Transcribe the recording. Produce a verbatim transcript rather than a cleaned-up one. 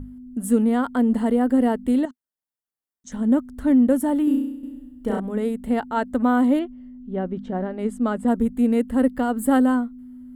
जुन्या अंधाऱ्या घरातील अचानक थंड झाली, त्यामुळे इथे आत्मा आहे या विचारानेच माझा भीतीने थरकाप झाला.